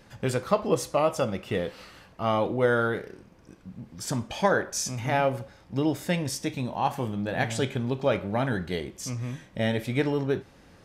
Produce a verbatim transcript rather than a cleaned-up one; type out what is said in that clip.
There's a couple of spots on the kit uh, where some parts mm-hmm. have little things sticking off of them that actually can look like runner gates. Mm-hmm. And if you get a little bit